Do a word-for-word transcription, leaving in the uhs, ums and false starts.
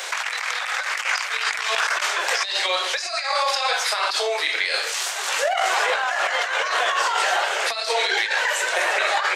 Ist nicht gut. Wisst ihr, was ich auch oft habe? Phantom vibriert. Phantom vibriert.